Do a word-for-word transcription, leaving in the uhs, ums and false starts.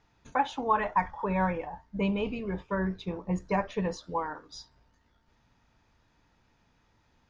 In freshwater aquaria, they may be referred to as detritus worms.